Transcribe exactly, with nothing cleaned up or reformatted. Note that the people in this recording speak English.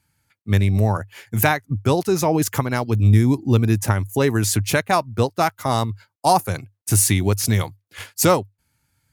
many more. In fact, Built is always coming out with new limited time flavors, so check out built dot com often to see what's new. So,